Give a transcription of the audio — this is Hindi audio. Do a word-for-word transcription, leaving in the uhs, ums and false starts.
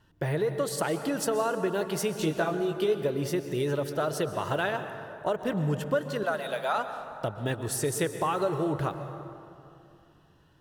पहले तो साइकिल सवार बिना किसी चेतावनी के गली से तेज रफ्तार से बाहर आया और फिर मुझ पर चिल्लाने लगा, तब मैं गुस्से से पागल हो उठा।